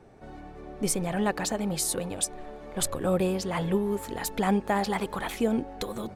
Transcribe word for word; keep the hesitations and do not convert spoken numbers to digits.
Diseñaron la casa de mis sueños. Los colores, la luz, las plantas, la decoración, todo,